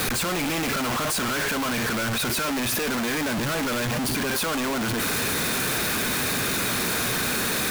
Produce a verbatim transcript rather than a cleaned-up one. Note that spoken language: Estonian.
Inspiratsiooni kliinik annab katseprojekti omanikele, Sotsiaalministeeriumile ja Viljandi haiglale inspiratsiooni juhenduslik